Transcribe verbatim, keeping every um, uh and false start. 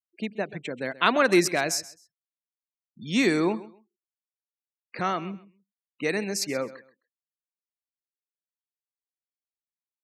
keep that picture up there. I'm one of these guys. You come, get in this yoke.